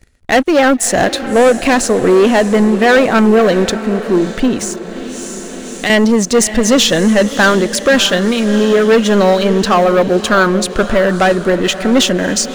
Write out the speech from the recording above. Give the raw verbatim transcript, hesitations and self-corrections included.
At the outset, Lord Castlereagh had been very unwilling to conclude peace, and his disposition had found expression in the original intolerable terms prepared by the British commissioners.